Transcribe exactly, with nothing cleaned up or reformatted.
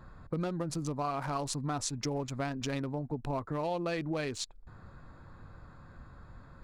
Remembrances of our house, of Master George, of Aunt Jane, of Uncle Parker, all laid waste.